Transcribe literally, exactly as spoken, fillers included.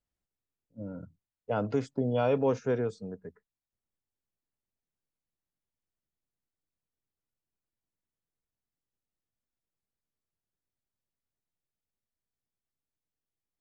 Hı. Yani dış dünyayı boş veriyorsun bir tık.